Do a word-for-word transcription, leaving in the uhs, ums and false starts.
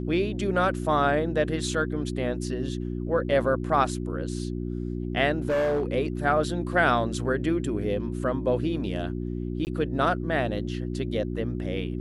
we do not find that his circumstances were ever prosperous, and though eight thousand crowns were due to him from Bohemia, he could not manage to get them paid.